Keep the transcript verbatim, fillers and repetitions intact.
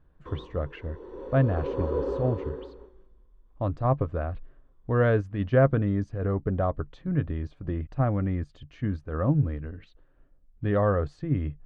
infrastructure by nationalist soldiers. On top of that, whereas the Japanese had opened opportunities for the Taiwanese to choose their own leaders, the R O C